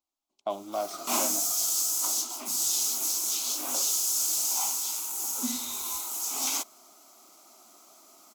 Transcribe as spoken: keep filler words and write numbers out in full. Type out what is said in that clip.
aún más buena.